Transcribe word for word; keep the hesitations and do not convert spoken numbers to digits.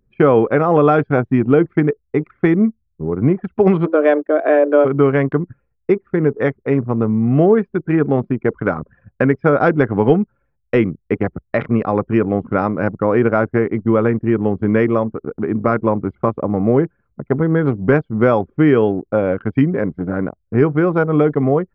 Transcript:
show en alle luisteraars die het leuk vinden. Ik vind, we worden niet gesponsord door, Remke, eh, door, door Renkum. Ik vind het echt een van de mooiste triathlons die ik heb gedaan. En ik zal uitleggen waarom. Eén, ik heb echt niet alle triathlons gedaan. Dat heb ik al eerder uitgelegd. Ik doe alleen triathlons in Nederland. In het buitenland is vast allemaal mooi. Maar ik heb inmiddels best wel veel uh, gezien. En ze zijn, heel veel zijn er leuk en mooi.